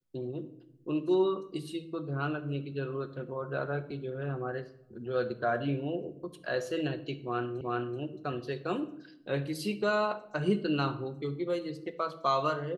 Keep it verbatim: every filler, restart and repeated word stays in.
हम्म, उनको इस चीज को ध्यान रखने की जरूरत है बहुत ज्यादा कि जो है हमारे जो अधिकारी हों वो कुछ ऐसे नैतिकवान हों कि कम से कम अ, किसी का अहित ना हो, क्योंकि भाई जिसके पास पावर है